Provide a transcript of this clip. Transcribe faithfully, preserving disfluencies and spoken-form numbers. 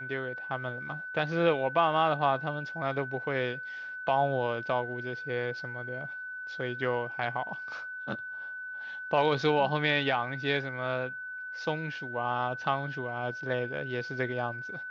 丢给他们了嘛。但是我爸妈的话，他们从来都不会帮我照顾这些什么的，所以就还好。包括说我后面养一些什么松鼠啊、仓鼠啊之类的，也是这个样子。